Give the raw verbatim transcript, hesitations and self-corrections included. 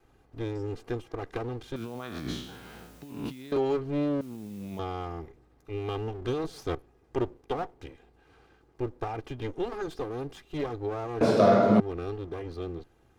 de uns tempos para cá não precisou mais disso, porque houve uma, uma mudança para o top por parte de um restaurante que agora está comemorando dez anos.